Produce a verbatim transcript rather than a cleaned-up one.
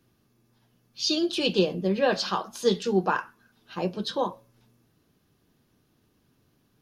新据点的热炒自助吧还不错